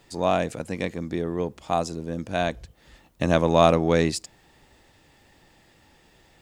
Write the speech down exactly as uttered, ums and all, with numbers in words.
life, I think I can be a real positive impact and have a lot of ways to